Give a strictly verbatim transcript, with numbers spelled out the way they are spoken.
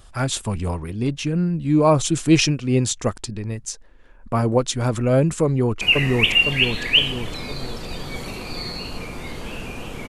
As for your religion, you are sufficiently instructed in it, by what you have learned from your from your from your from your